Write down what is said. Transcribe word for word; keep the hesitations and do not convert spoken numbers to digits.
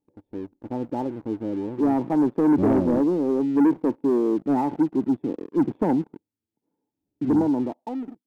Daar gaan we het dadelijk nog even hebben, hoor. Ja, we gaan het zo meteen over hebben. Wellicht dat, uh, nou ja, goed, het is uh, interessant. De man aan de andere